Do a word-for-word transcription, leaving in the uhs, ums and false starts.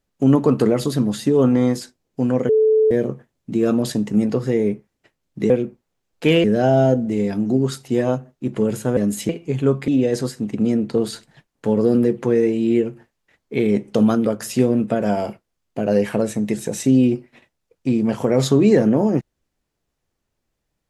uno controlar sus emociones, uno reconocer, digamos, sentimientos de, de ver qué edad, de angustia y poder saber ansiedad es lo que guía esos sentimientos, por dónde puede ir eh, tomando acción para, para dejar de sentirse así y mejorar su vida, ¿no?